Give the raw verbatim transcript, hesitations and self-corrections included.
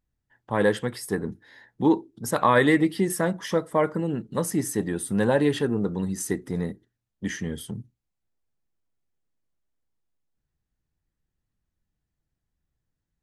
paylaşmak istedim. Bu mesela ailedeki sen kuşak farkını nasıl hissediyorsun? Neler yaşadığında bunu hissettiğini düşünüyorsun?